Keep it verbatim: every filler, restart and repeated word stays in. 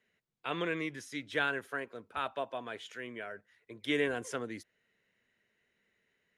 I'm going to need to see John and Franklin pop up on my StreamYard and get in on some of these.